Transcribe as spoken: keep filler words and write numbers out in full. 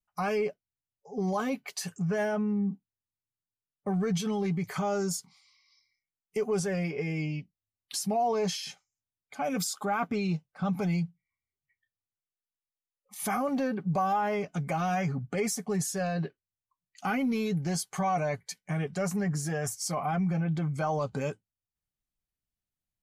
I liked them originally because it was a, a smallish, kind of scrappy company founded by a guy who basically said, I need this product and it doesn't exist, so I'm going to develop it.